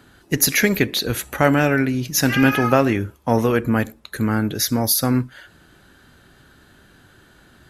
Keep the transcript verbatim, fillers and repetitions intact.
It's a trinket of primarily sentimental value, although it might command a small sum.